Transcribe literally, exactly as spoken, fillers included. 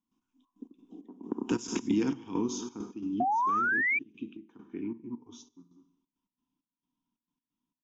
Das Wehrhaus hatte je zwei rechteckige Kapellen im Osten.